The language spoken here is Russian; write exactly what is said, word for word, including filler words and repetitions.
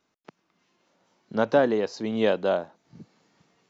наталья свинья да